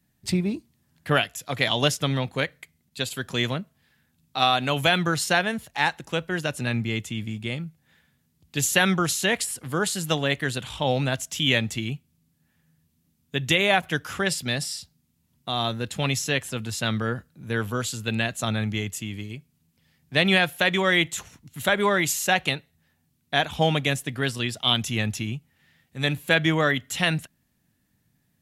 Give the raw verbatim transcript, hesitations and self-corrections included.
T V? Correct. Okay, I'll list them real quick just for Cleveland. Uh, November seventh at the Clippers. That's an N B A T V game. December sixth versus the Lakers at home. That's T N T. The day after Christmas, uh, the twenty-sixth of December, they're versus the Nets on N B A T V. Then you have February tw- February second at home against the Grizzlies on T N T. And then February tenth